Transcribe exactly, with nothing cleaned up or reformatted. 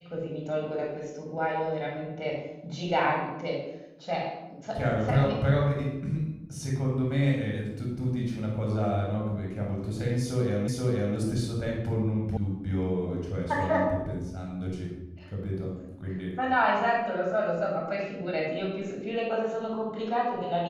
Così mi tolgo da questo guaio veramente gigante. Cioè, sa Chiaro, però serve però vedi, secondo me, ehm, tu tu dici una cosa, no, come che ha molto senso e allo e allo stesso tempo non può dubbio, cioè solamente pensandoci, capito? Quindi Ma no, esatto, lo so, lo so, ma poi figurati, io più s più le cose sono complicate nella